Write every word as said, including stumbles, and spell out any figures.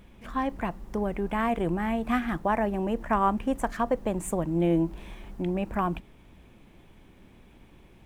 ค่อยปรับตัวดูได้หรือไม่ถ้าหากว่าเรายังไม่พร้อมที่จะเข้าไปเป็นส่วนหนึ่งไม่พร้อม